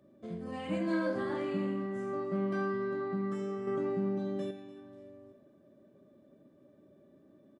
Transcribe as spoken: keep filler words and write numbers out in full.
Letting the light